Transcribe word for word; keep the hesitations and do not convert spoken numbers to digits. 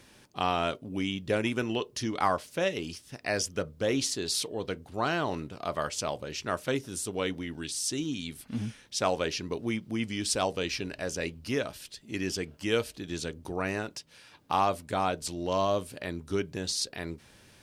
Uh, we don't even look to our faith as the basis or the ground of our salvation. Our faith is the way we receive mm-hmm. salvation, but we, we view salvation as a gift. It is a gift. It is a grant of God's love and goodness and